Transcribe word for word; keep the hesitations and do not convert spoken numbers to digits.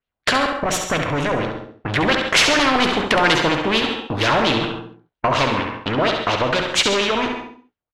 प्रस्थभुजौ विलक्षणानि सूत्राणि सन्ति यानि अहं न अवगच्छेयम्